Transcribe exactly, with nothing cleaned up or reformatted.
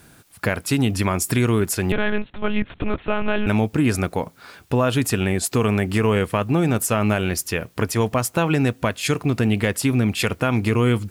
В картине демонстрируется неравенство лиц по национальному признаку. Положительные стороны героев одной национальности противопоставлены подчеркнуто негативным чертам героев